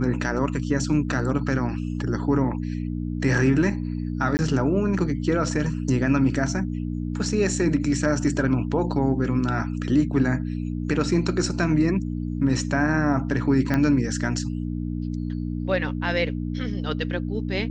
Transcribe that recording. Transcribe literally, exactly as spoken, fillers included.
el calor, que aquí hace un calor, pero te lo juro, terrible. A veces lo único que quiero hacer llegando a mi casa, pues sí, es eh, quizás distraerme un poco, ver una película, pero siento que eso también me está perjudicando en mi descanso. Bueno, a ver, no te preocupes